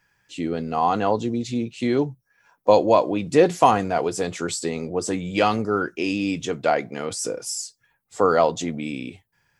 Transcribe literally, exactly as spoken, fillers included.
Q and non-L G B T Q. But what we did find that was interesting was a younger age of diagnosis for L G B